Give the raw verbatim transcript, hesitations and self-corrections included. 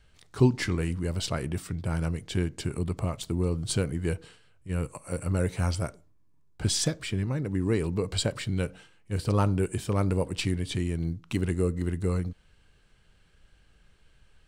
culturally, we have a slightly different dynamic to, to other parts of the world, and certainly the, you know, America has that perception. It might not be real, but a perception that, you know, it's the land of, it's the land of opportunity, and give it a go, give it a go. And